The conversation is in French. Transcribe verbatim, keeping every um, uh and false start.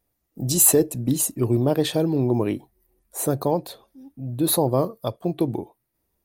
dix-sept BIS rue Maréchal Montgomery, cinquante, deux cent vingt à Pontaubault